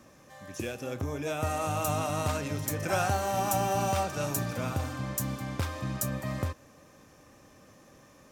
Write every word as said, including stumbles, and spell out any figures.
Где-то гуляют ветра до утра.